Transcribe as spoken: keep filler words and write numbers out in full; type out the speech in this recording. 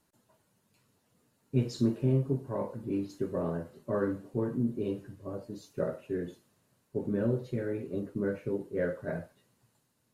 Its mechanical properties derived are important in composite structures for military and commercial aircraft.